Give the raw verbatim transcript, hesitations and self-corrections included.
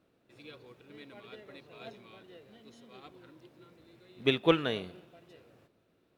Hotel में नमाज पढ़े पाँच इमाम तो सवाब हरम जितना मिलेगा? बिल्कुल नहीं।